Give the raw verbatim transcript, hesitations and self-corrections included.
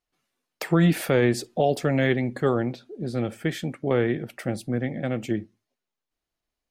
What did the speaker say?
Three-phase alternating current is an efficient way of transmitting energy.